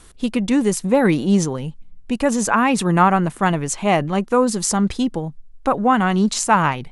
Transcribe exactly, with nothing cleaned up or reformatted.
He could do this very easily, because his eyes were not on the front of his head like those of some people, but one on each side.